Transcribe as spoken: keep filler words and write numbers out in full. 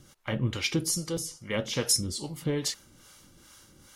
Ein unterstützendes, wertschätzendes Umfeld